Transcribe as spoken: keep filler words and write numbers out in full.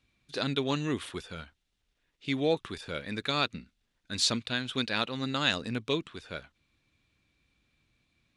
under one roof with her. He walked with her in the garden, and sometimes went out on the Nile in a boat with her.